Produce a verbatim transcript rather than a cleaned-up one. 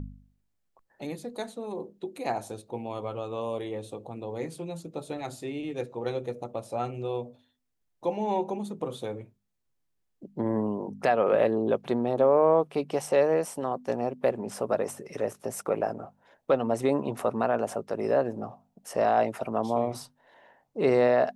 En ese caso, ¿tú qué haces como evaluador y eso? Cuando ves una situación así, descubres lo que está pasando, ¿cómo, cómo se procede? Mm, claro, el- lo primero que hay que hacer es no tener permiso para es- ir a esta escuela, ¿no? Bueno, más bien informar a las autoridades, ¿no? O sea, Sí. informamos.